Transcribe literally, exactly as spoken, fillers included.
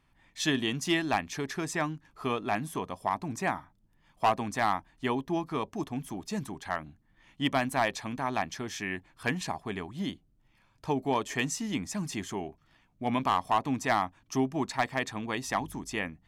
是连接缆车车厢和缆索的滑动架。滑动架由多个不同组件组成，一般在乘搭缆车时很少会留意。透过全息影像技术，我们把滑动架逐步拆开成为小组件，